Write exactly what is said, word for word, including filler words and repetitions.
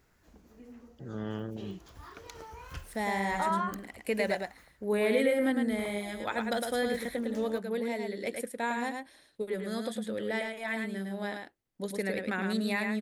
مم. فعشان كده بقى. وليه دايما آه، وقعدت بقى اتفرج الخاتم اللي هو جابه لها الاكس بتاعها، ولما نطش تقول لها يعني ان هو بصي انا بقيت مع مين يعني